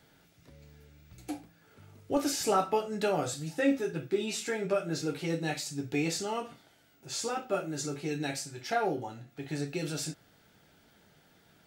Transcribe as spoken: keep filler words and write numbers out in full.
What the slap button does, if you think that the B string button is located next to the bass knob, the slap button is located next to the treble one because it gives us an